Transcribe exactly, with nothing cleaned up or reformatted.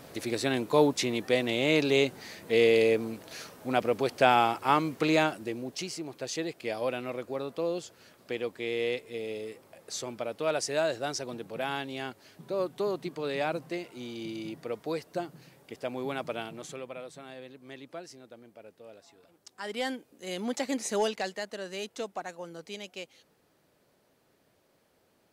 Certificación en coaching y P N L, eh, una propuesta amplia de muchísimos talleres que ahora no recuerdo todos, pero que eh, son para todas las edades, danza contemporánea, todo, todo tipo de arte y propuesta que está muy buena para no solo para la zona de Melipal, sino también para toda la ciudad. Adrián, eh, mucha gente se vuelca al teatro, de hecho, para cuando tiene que